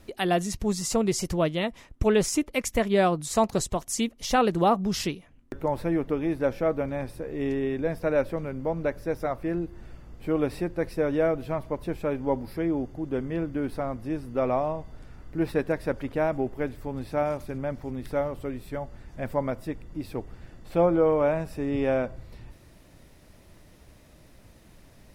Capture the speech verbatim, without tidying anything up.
à la disposition des citoyens pour le site extérieur du centre sportif Charles-Édouard Boucher. Le Conseil autorise l'achat et l'installation d'une borne d'accès sans fil sur le site extérieur du centre sportif Charles-Édouard Boucher au coût de mille deux cent dix dollars, plus les taxes applicables auprès du fournisseur. C'est le même fournisseur, Solutions Informatiques I S O. Ça, là, hein, c'est... Euh,